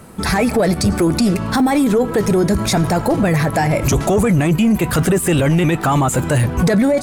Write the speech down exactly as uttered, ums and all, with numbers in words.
High quality protein हमारी रोग प्रतिरोधक क्षमता को बढ़ाता है, जो कोविड नाइन्टीन के खतरे से लड़ने में काम आ सकता है। डब्ल्यू